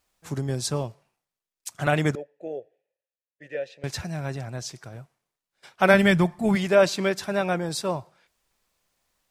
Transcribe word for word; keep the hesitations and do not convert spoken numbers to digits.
부르면서 하나님의 높고 위대하심을 찬양하지 않았을까요? 하나님의 높고 위대하심을 찬양하면서